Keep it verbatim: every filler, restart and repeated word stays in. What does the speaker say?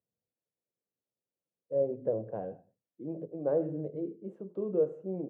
É, então, cara. Ent- Mas e- isso tudo, assim,